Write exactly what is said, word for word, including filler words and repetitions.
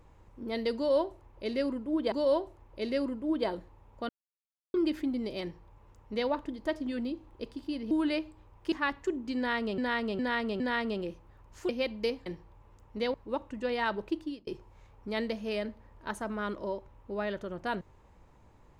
ñande go'o e lewru ɗuuƴal go'o e lewru ɗuuƴal kono ngi findini en nde waktuji tati joni e kikiɗe huule ki ha cuddi nange nange nange nange nge fu hedde en nde waktu joyaabo kikiɗe ñande heen asaman o waylotono tan